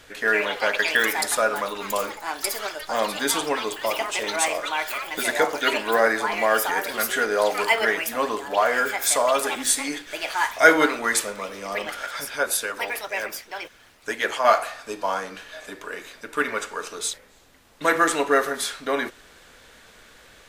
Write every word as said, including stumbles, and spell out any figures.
Carry in my pack. I carry it inside of my little mug. Um, this is one of those pocket chainsaws. There's a couple different varieties on the market, and I'm sure they all work great. You know those wire saws that you see? I wouldn't waste my money on them. I've had several, and they get hot, they bind, they break. They're pretty much worthless. My personal preference, don't even...